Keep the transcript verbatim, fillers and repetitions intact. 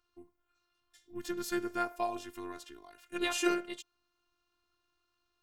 we tend to say that that follows you for the rest of your life. And yep. it should. It